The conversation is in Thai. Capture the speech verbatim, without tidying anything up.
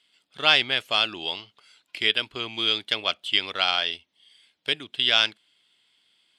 ไร่แม่ฟ้าหลวงเขตอำเภอเมืองจังหวัดเชียงรายเป็นอุทยาน